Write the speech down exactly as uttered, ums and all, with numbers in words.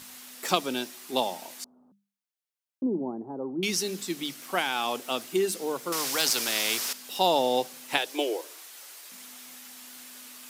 covenant laws. Anyone had a reason to be proud of his or her resume, Paul had more.